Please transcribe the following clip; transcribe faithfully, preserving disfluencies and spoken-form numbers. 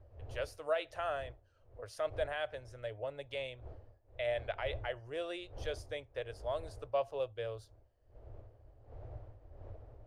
at just the right time, or something happens and they won the game. And I, I really just think that as long as the Buffalo Bills